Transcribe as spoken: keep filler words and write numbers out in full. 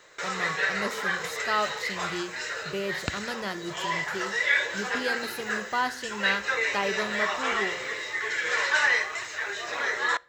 ꯑꯃ ꯑꯃꯁꯨꯡ ꯁ꯭ꯀꯥꯎꯠꯁꯤꯡꯒꯤ ꯕꯦꯆ ꯑꯃꯅ ꯂꯨꯆꯤꯡꯈꯤ, ꯅꯨꯄꯤ ꯑꯃꯁꯨꯡ ꯅꯨꯄꯥꯁꯤꯡꯅ ꯇꯥꯏꯕꯪ ꯃꯄꯨꯕꯨ